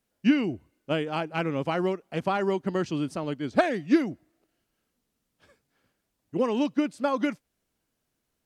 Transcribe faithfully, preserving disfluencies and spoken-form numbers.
You. Like, I, I don't know. If I wrote if I wrote commercials, it'd sound like this. Hey, you. You want to look good, smell good?